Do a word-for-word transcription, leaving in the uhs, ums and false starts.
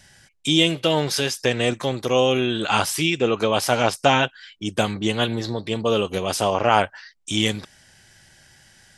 y entonces tener control así de lo que vas a gastar y también al mismo tiempo de lo que vas a ahorrar. Y